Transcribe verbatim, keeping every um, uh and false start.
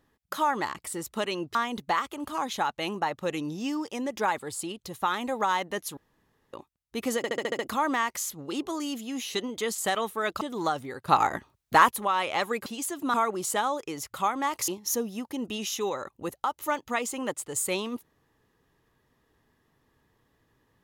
CarMax is putting mind back in car shopping by putting you in the driver's seat to find a ride that's real. Because at CarMax, we believe you shouldn't just settle for a car, you should love your car. That's why every piece of car we sell is CarMax, so you can be sure with upfront pricing that's the same.